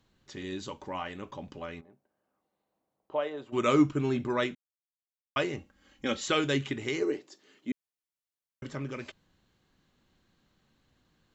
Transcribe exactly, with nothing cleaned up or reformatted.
tears or crying or complaining. Players would openly berate playing, you know, so they could hear it. You, every time they got a